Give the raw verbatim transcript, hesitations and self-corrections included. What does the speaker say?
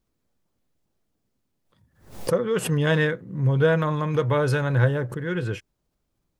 Tabii dostum, yani modern anlamda bazen hani hayal kuruyoruz ya.